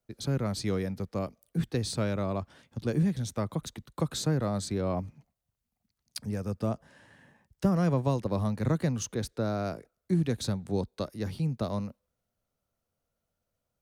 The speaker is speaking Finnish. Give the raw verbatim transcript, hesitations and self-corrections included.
sairaansijojen tota, yhteissairaala, johon tulee yhdeksänsataakaksikymmentäkaksi sairaansijaa. Ja tota, tämä on aivan valtava hanke. Rakennus kestää yhdeksän vuotta ja hinta on